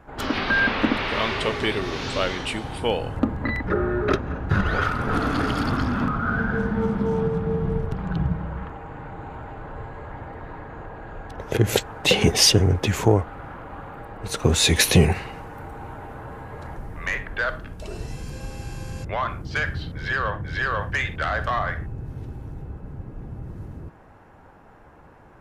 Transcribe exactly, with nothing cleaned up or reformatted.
Ground torpedo room, firing tube four. Fifteen seventy-four. Let's go sixteen. Make depth one six zero zero feet. Dive high.